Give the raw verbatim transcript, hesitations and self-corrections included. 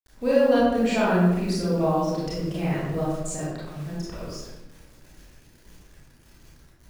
We'll let them shine a few snowballs at a tin can, bluff and set on the fence post.